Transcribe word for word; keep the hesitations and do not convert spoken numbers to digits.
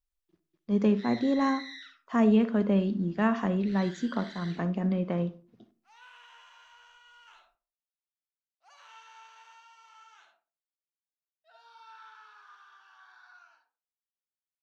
你哋快啲啦!太爺佢哋而家喺荔枝角站等緊你哋